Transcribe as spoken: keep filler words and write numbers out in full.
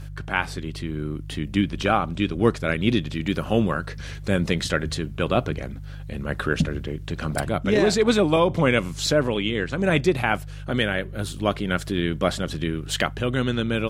capacity to to do the job, do the work that I needed to do, do the homework, then things started to build up again, and my career started to, to come back up. But yeah. it was it was a low point of several years. I mean, I did have. I mean, I was lucky enough to, blessed enough to do Scott Pilgrim in the middle